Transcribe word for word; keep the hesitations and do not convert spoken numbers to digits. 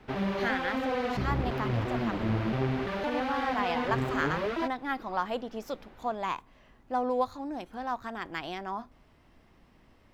หาโซลูชันในการที่จะทำเขาเรียกว่าอะไรอะรักษาพนักงานของเราให้ดีที่สุดทุกคนแหละเรารู้ว่าเขาเหนื่อยเพื่อเราขนาดไหนอะเนาะ